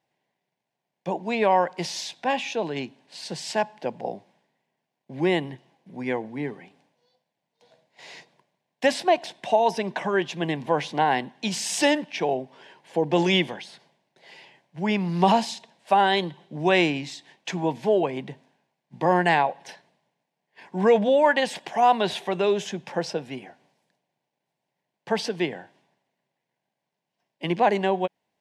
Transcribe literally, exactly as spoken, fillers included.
But we are especially susceptible when we are weary. This makes Paul's encouragement in verse nine essential for believers. We must find ways to avoid burnout. Reward is promised for those who persevere. Persevere. Anybody know what